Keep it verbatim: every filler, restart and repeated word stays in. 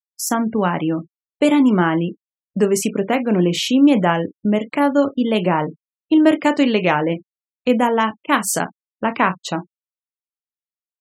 santuario per animali, dove si proteggono le scimmie dal mercado ilegal, il mercato illegale, e dalla caza, la caccia.